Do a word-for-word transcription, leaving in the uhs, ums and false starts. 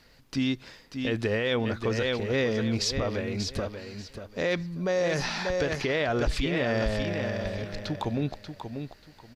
ed è una ed cosa è che, una cosa mi, che spaventa. mi spaventa e beh, perché alla fine, alla fine tu comunque tu comunque